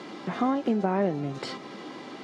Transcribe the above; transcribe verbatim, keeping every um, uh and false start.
The high environment